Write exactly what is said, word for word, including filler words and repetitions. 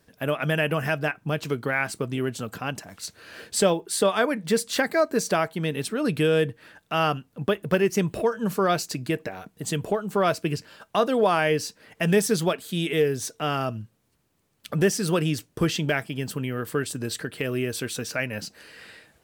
I don't, I mean, I don't have that much of a grasp of the original context. So, so I would just check out this document. It's really good. Um, but, but it's important for us to get that. It's important for us because otherwise, and this is what he is, um, this is what he's pushing back against when he refers to this Cercelius or Sisinus.